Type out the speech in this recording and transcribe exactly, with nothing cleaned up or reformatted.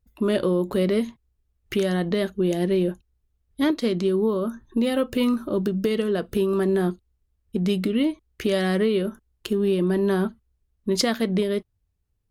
me o kwede pyera adek wiye aryo ento i dye wor lyero piny obedo lapiny manok i digri pyera aryo ki wiye manok ni caka diki